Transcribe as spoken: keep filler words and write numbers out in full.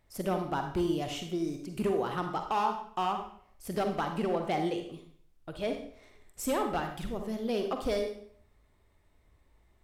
Så de bara beige, vit, grå. Han bara ja, ja. Så de bara grå välling. Okej? Okay? Så jag bara grå välling, okej. Okay.